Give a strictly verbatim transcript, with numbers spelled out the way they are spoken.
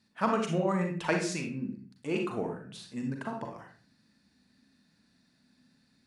how much more enticing acorns in the cup are.